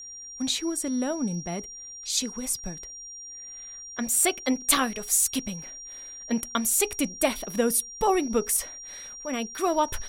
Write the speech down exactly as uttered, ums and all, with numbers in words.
When she was alone in bed, she whispered, "I'm sick and tired of skipping. And I'm sick to death of those boring books. When I grow up,